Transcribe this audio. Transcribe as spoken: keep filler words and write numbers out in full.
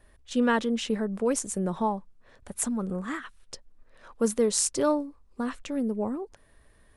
She imagined she heard voices in the hall, that someone laughed. Was there still laughter in the world?